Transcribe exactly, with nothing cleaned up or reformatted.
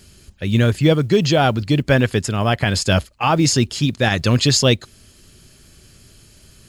Uh, you know, if you have a good job with good benefits and all that kind of stuff, obviously keep that. Don't just like